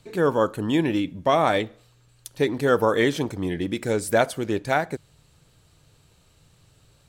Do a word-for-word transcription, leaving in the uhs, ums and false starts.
take care of our community by taking care of our Asian community, because that's where the attack is.